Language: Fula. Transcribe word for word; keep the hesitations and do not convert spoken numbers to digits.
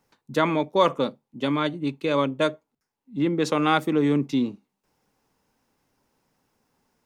jamma korka jamaji ɗi kewa dak yimɓe so naafilo yonti